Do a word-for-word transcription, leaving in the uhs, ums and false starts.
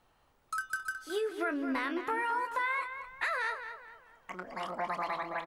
You remember all that? Uh-huh.